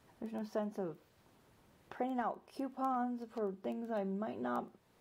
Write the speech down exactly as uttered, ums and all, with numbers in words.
There's no sense of printing out coupons for things I might not